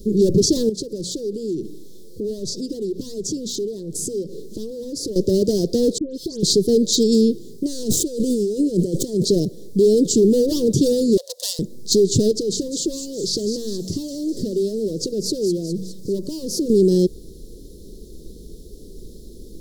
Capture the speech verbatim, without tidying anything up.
也不像这个税吏，我一个礼拜进食两次，凡我所得的都捐上十分之一。那税吏远远地站着，连举目望天也不敢，只捶着胸说：神啊，开恩可怜我这个罪人。我告诉你们，